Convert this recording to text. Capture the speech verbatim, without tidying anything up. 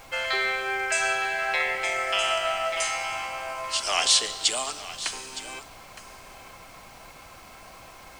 So I said, John,